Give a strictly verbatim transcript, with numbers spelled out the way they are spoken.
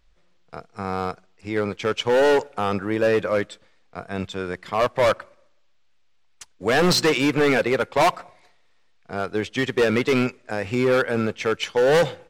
uh, uh, here in the church hall and relayed out uh, into the car park. Wednesday evening at eight o'clock, uh, there's due to be a meeting uh, here in the church hall